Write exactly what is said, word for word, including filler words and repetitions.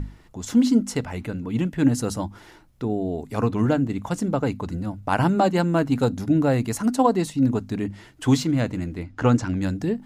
숨쉰 채 발견 뭐 이런 표현을 써서 또 여러 논란들이 커진 바가 있거든요. 말 한마디 한마디가 누군가에게 상처가 될 수 있는 것들을 조심해야 되는데 그런 장면들